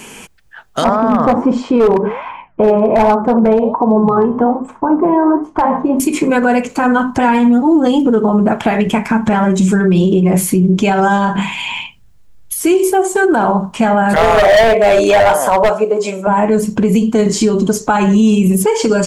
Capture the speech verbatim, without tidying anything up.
Acho que a gente Ah, assistiu é, ela também como mãe, então foi ganhando destaque. Esse filme agora que tá na Prime, eu não lembro o nome da Prime, que é a Capela de Vermelho, assim, que ela sensacional, que ela ah, governa e ela ah. salva a vida de vários representantes de outros países. Você chegou a